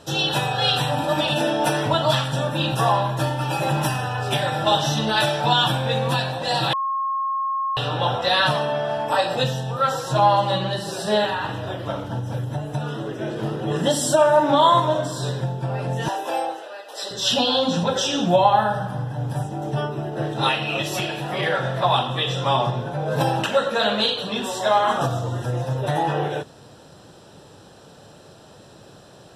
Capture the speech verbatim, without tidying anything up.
When laughter be wrong, tear flush and I coughing like that. I look down, I whisper a song, and this is it. This are moments to change what you are. I need to see the fear. Come on, bitch mode. We're gonna make new scars.